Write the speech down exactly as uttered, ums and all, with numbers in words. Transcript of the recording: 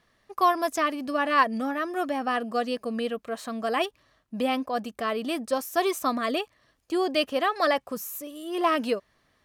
कर्मचारीद्वारा नराम्रो व्यवहार गरिएको मेरो प्रसङ्गलाई ब्याङ्क अधिकारीले जसरी सम्हाले त्यो देखेर मलाई खुसी लाग्यो।